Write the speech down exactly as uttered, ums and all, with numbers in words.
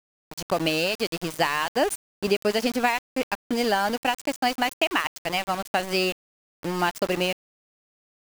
de comédia, de risadas, e depois a gente vai afunilando para as questões mais temáticas, né? Vamos fazer uma sobremesa